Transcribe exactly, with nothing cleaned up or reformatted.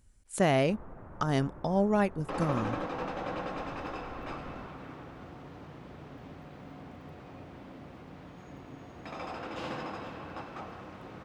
Say, I am all right with God.